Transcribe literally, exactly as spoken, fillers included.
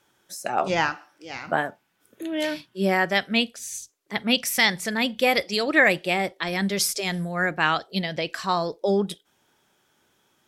So yeah, yeah, but yeah, yeah, that makes that makes sense, and I get it. The older I get, I understand more about, you know, they call old